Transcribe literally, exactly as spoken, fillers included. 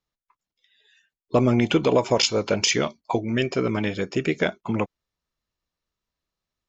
La magnitud de la força de tensió augmenta de manera típica amb la